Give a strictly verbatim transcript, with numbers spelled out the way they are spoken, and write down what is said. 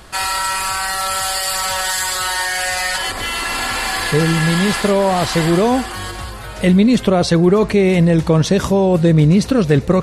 El ministro aseguró, el ministro aseguró que en el Consejo de Ministros del próximo